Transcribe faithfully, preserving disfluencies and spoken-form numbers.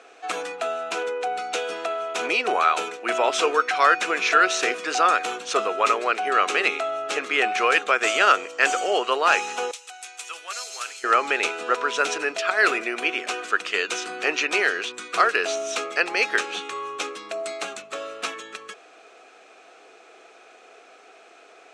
Meanwhile, we've also worked hard to ensure a safe design so the one oh one Hero Mini can be enjoyed by the young and old alike. The one oh one Hero Mini represents an entirely new medium for kids, engineers, artists, and makers.